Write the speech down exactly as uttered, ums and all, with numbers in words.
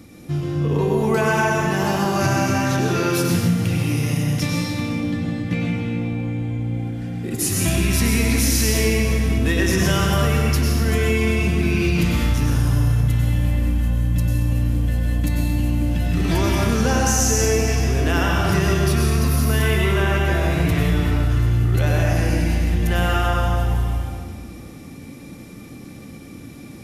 Oh, right now I just can't. It's easy to say there's nothing to bring me down. But what will I say when I'm held to the flame like I am right now?